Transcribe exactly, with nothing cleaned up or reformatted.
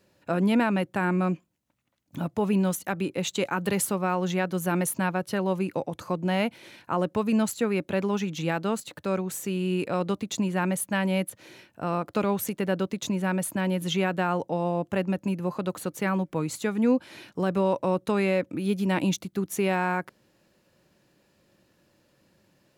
Nemáme tam povinnosť, aby ešte adresoval žiadosť zamestnávateľovi o odchodné, ale povinnosťou je predložiť žiadosť, ktorú si dotyčný zamestnanec, ktorou si teda dotyčný zamestnanec žiadal o predmetný dôchodok sociálnu poisťovňu, lebo to je jediná inštitúcia,